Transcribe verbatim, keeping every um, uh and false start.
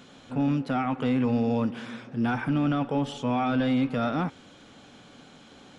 لعلكم تعقلون. نحن نقص عليك